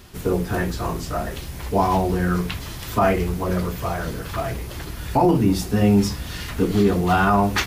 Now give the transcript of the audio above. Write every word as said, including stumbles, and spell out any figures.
fill tanks on site while they're fighting whatever fire they're fighting. All of these things that we allow